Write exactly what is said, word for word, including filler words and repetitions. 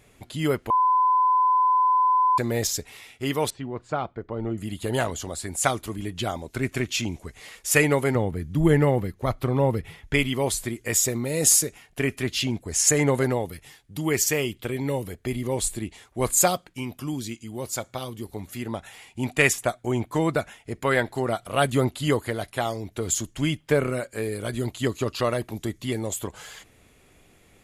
Anch'io e poi sms e i vostri WhatsApp, e poi noi vi richiamiamo, insomma senz'altro vi leggiamo. Tre tre cinque sei nove nove due nove quattro nove per i vostri sms, tre tre cinque sei nove nove due sei tre nove per i vostri WhatsApp, inclusi i WhatsApp audio con firma in testa o in coda, e poi ancora Radio Anch'io, che è l'account su Twitter, eh, Radio Anch'io chiocciola rai punto it è il nostro